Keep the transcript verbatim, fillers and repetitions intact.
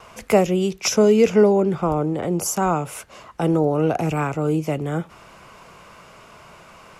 gyrru trwy'r lôn hon yn saff yn ôl yr arwydd yna.